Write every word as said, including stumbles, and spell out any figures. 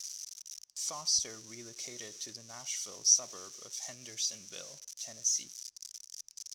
Foster relocated to the Nashville suburb of Hendersonville, Tennessee.